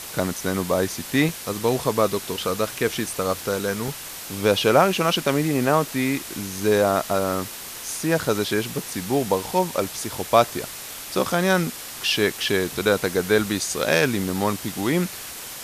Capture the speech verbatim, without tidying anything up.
כאן אצלנו ב-איי סי טי. אז ברוך הבא דוקטור שדך, כיף שהצטרפת אלינו. והשאלה הראשונה שתמיד עניינה אותי זה השיח הזה שיש בציבור ברחוב על פסיכופתיה. לצורך העניין, כש, כש, אתה יודע, אתה גדל בישראל עם המון פיגועים,